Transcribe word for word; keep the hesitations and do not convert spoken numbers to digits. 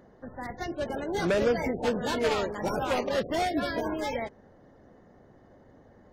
Penso che la mia ma non si sentire la tua presenza.